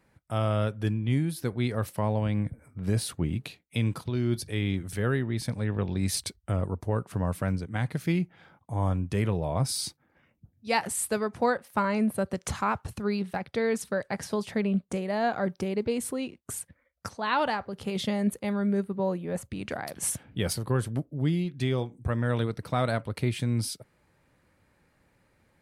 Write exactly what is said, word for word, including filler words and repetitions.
Uh, the news that we are following this week includes a very recently released uh, report from our friends at McAfee on data loss. Yes, the report finds that the top three vectors for exfiltrating data are database leaks, cloud applications, and removable U S B drives. Yes, of course, we deal primarily with the cloud applications.